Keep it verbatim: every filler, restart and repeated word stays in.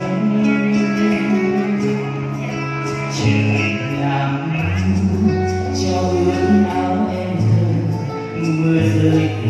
Chiều lặng cho ước ao em thơ mưa rơi.